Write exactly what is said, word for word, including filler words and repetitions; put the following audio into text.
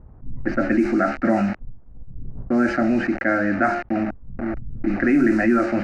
esa película Tron, toda esa música de Daft Punk, increíble, y me ayuda a